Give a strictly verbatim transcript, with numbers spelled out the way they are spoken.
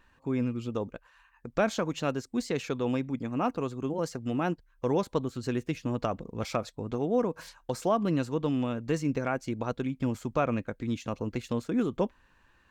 рахує не дуже добре. Перша гучна дискусія щодо майбутнього НАТО розгорнулася в момент розпаду соціалістичного табору Варшавського договору, ослаблення згодом дезінтеграції багатолітнього суперника Північно-Атлантичного Союзу, тобто